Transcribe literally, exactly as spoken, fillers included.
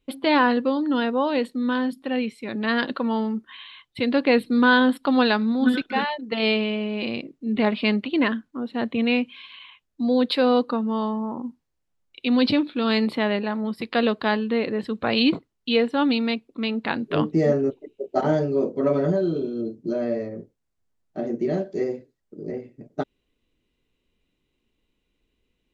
Este álbum nuevo es más tradicional, como siento que es más como la música de, de Argentina, o sea, tiene mucho como y mucha influencia de la música local de, de su país y eso a mí me, me encantó. Entiendo, tipo tango, por lo menos el, la de Argentina es, es